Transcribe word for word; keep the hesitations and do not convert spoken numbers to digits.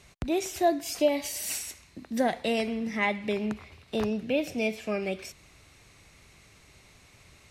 This suggests the inn had been in business for next